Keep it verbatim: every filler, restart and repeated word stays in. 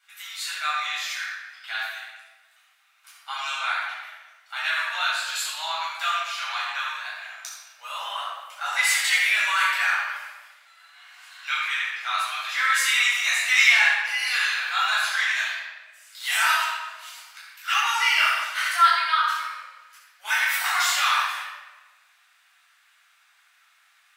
Everything you said about me is true, Kathy. I'm no actor. I never was, just a log of dumb show. I know that now. Well, uh, at least you're taking a line down. No kidding, Cosmo. Did you ever see anything as giddy as on that screen then? Yeah? How about Lena? Don, you're not true. Why, of course not.